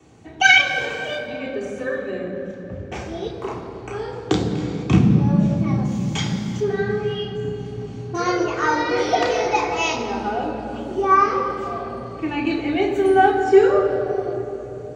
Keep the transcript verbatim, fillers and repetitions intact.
You get to serve him. Mommy, I'll leave you the end. A hug? Yeah. Can I give Emmett some love too?